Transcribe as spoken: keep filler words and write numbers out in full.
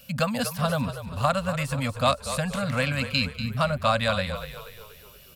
ఈ గమ్యస్థానం భారతదేశం యొక్క సెంట్రల్ రైల్వేకి ప్రధాన కార్యాలయం.